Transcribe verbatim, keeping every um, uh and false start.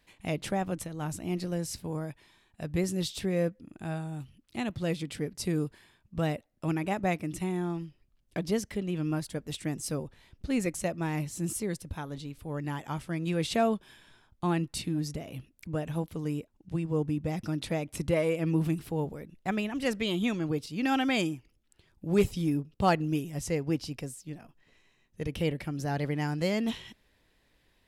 I had traveled to Los Angeles for a business trip uh, and a pleasure trip too. But when I got back in town, I just couldn't even muster up the strength. So please accept my sincerest apology for not offering you a show on Tuesday. But hopefully we will be back on track today and moving forward. I mean, I'm just being human with you. You know what I mean? With you. Pardon me. I said with you because, you know, the Decatur comes out every now and then.